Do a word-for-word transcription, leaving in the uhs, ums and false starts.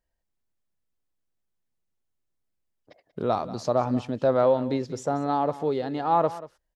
لا بصراحة مش متابع ون بيس، بس انا اعرفه يعني اعرف